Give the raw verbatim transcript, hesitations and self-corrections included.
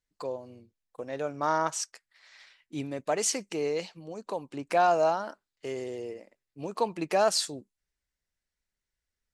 con, con Elon Musk, y me parece que es muy complicada, eh, muy complicada su,